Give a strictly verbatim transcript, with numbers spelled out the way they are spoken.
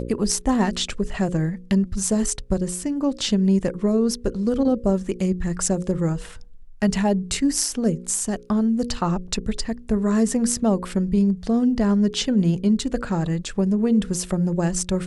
It was thatched with heather and possessed but a single chimney that rose but little above the apex of the roof, and had two slits set on the top to protect the rising smoke from being blown down the chimney into the cottage when the wind was from the west or